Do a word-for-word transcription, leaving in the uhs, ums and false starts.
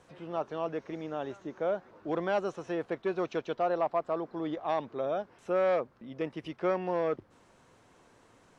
Institutul Național de Criminalistică urmează să se efectueze o cercetare la fața locului amplă, să identificăm